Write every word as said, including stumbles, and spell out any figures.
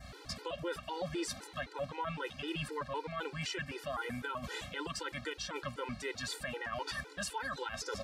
But with all these, like, Pokemon, like eighty-four Pokemon, we should be fine, though it looks like a good chunk of them did just faint out. This Fire Blast doesn't